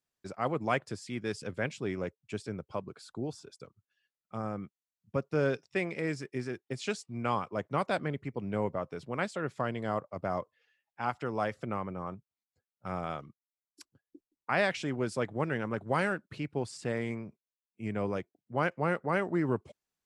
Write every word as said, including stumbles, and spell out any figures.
is I would like to see this eventually, like just in the public school system. Um, but the thing is, is it, it's just not like, not that many people know about this. When I started finding out about afterlife phenomenon, um, I actually was like wondering, I'm like, why aren't people saying, you know, like, why, why, why aren't we reporting